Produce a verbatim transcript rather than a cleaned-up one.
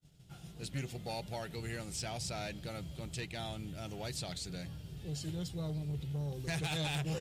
this beautiful ballpark over here on the south side. Going to going to take on uh, the White Sox today. Well, see, that's why I went with the ball.